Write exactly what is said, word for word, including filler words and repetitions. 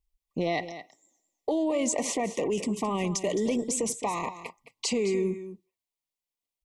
Yeah. yeah. Always a thread that we can find that links us back to